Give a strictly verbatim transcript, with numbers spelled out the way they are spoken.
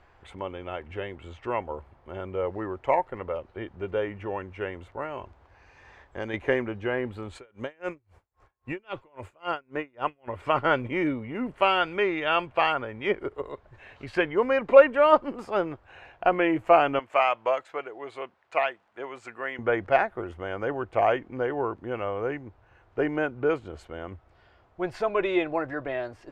next Monday night, James's drummer, and uh, we were talking about the, the day he joined James Brown. And he came to James and said, man, you're not going to find me, I'm going to find you. You find me, I'm finding you. He said, you want me to play drums? And I mean, he fined them five bucks, but it was a tight, it was the Green Bay Packers, man. They were tight, and they were, you know, they, they meant business, man. When somebody in one of your bands